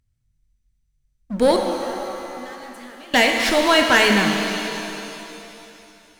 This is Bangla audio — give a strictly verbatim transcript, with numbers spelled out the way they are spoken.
বউ ঝামেলায় সময় পায় না।